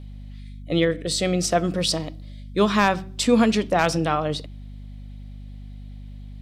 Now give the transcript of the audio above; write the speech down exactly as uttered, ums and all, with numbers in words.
and you're assuming seven percent, you'll have two hundred thousand dollars